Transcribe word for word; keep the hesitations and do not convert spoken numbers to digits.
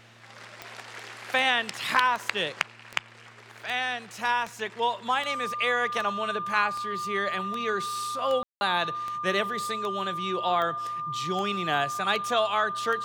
Fantastic. Fantastic. Well, my name is Eric, and I'm one of the pastors here, and we are so glad that every single one of you are joining us. And I tell our church